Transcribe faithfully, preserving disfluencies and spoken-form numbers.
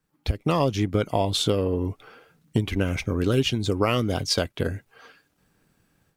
technology, but also international relations around that sector.